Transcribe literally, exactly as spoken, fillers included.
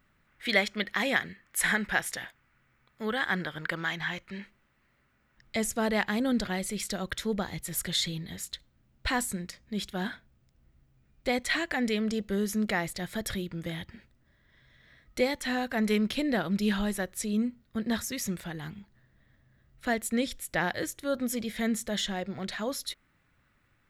Vielleicht mit Eiern, Zahnpasta oder anderen Gemeinheiten. Es war der einunddreißigste Oktober, als es geschehen ist. Passend, nicht wahr? Der Tag, an dem die bösen Geister vertrieben werden. Der Tag, an dem Kinder um die Häuser ziehen und nach Süßem verlangen. Falls nichts da ist, würden sie die Fensterscheiben und Haustüren